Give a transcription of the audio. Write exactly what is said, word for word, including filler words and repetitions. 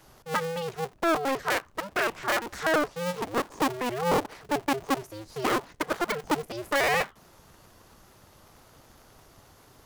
มันมีทุกตัวเลยค่ะตั้งแต่ทางเข้าที่เห็นว่าคนในรูปมันเป็นผมสีเขียวแต่ว่าเขาเป็นผมสีฟ้า